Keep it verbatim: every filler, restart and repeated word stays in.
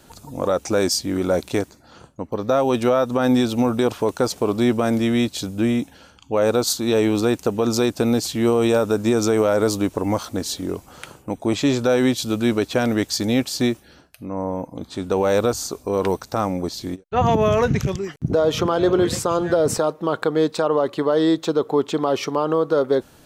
راتلی سي ولاکیت نو پر دا وجوهات باندې زموږ ډېر فوکس پر دوی باندې وي چې دوی وایرس یا یو ځای ته بل ځای ته نسي یو یا د دې ځای وایرس دوی پر مخ نسي یو نو کوشش دا وي چې د دوی بچیان ویکسینیټ سي نو چې د وایرس روکتام وشي. د شمالي بلوچستان د صحت محکمې چارواکي وایي چې د کوچي ماشومانو د